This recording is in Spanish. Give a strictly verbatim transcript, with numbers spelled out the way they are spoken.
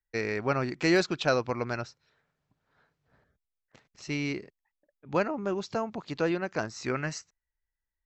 Eh, bueno, que yo he escuchado por lo menos. Sí, bueno, me gusta un poquito. Hay una canción,